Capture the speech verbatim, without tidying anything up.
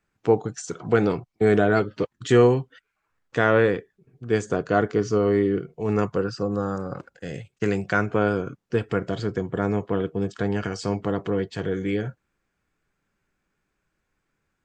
Poco extra. Bueno, mi horario actual. Yo cabe destacar que soy una persona eh, que le encanta despertarse temprano por alguna extraña razón para aprovechar el día.